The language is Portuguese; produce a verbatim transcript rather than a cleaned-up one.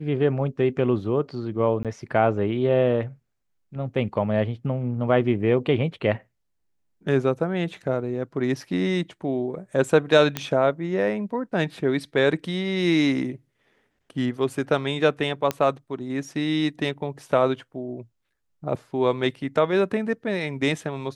viver muito aí pelos outros, igual nesse caso aí, é. Não tem como, né? A gente não, não vai viver o que a gente quer. Exatamente, cara. E é por isso que, tipo, essa virada de chave é importante. Eu espero que, que você também já tenha passado por isso e tenha conquistado, tipo, a sua meio que, talvez até independência